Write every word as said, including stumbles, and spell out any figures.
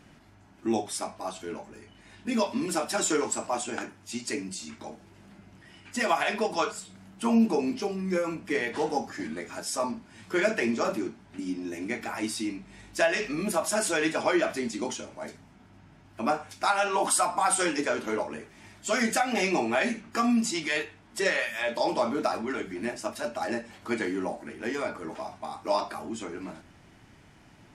六十八歲落嚟。呢、這個五十七歲、六十八歲係指政治局，即係話喺嗰個中共中央嘅嗰個權力核心，佢而家定咗一條年齡嘅界線，就係、是、你五十七歲你就可以入政治局常委，係咪？但係六十八歲你就要退落嚟。所以曾慶紅喺今次嘅即係誒黨代表大會裏邊咧，十七大咧，佢就要落嚟啦，因為佢六十八、六十九歲啦嘛。